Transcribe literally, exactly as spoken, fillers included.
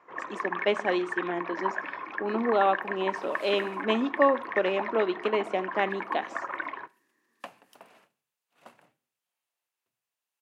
y son pesadísimas, entonces uno jugaba con eso. En México, por ejemplo, vi que le decían canicas.